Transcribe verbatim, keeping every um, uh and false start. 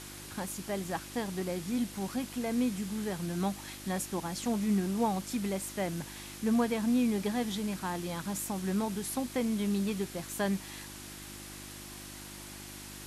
principales artères de la ville pour réclamer du gouvernement l'instauration d'une loi anti-blasphème. Le mois dernier, une grève générale et un rassemblement de centaines de milliers de personnes